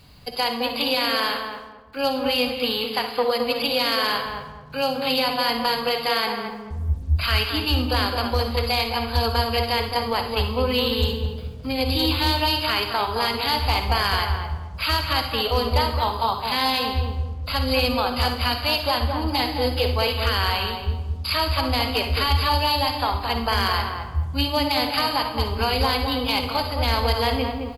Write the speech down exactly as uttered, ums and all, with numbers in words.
อาจารย์วิทยาโรงเรียนศรีศักดิ์สุวรรณวิทยาโรงพยาบาลบางระจันขายที่ดินเปล่าตำบลสะแจงอำเภอบางระจันจังหวัดสิงห์บุรีเนื้อที่ห้าไร่ขายสองล้านห้าแสนบาทค่าภาษีโอนเจ้าของออกให้ทำเลเหมาะทำคาเฟ่กลางทุ่งนาซื้อเก็บไว้ขายเช่าทำนาเก็บค่าเช่าไร่ละ สองพัน บาทวิวนาค่าหลักหนึ่งร้อยล้านยิงแอดโฆษณาวันละหนึ่ง